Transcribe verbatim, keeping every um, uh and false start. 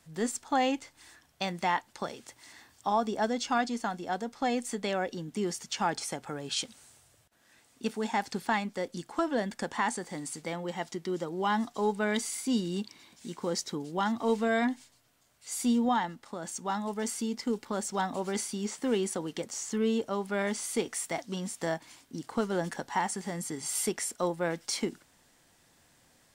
this plate and that plate. All the other charges on the other plates, they are induced charge separation. If we have to find the equivalent capacitance, then we have to do the one over C equals to one over C one plus one over C two plus one over C three, so we get three over six. That means the equivalent capacitance is six over two.